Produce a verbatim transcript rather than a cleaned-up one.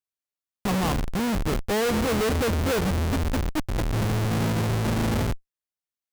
Tamam. Oldu. Yaşasın.